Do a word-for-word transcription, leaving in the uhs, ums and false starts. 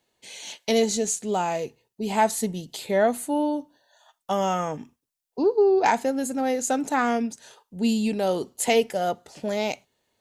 And it's just like we have to be careful. Um, ooh, I feel this in a way. Sometimes we, you know, take a plant